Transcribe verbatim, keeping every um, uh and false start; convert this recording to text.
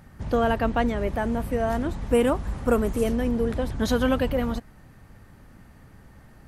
toda la campaña vetando a Ciudadanos, pero prometiendo indultos. Nosotros lo que queremos